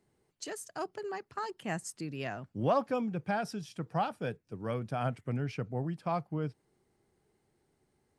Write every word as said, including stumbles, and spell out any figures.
just opened my podcast studio. Welcome to Passage to Profit, the road to entrepreneurship, where we talk with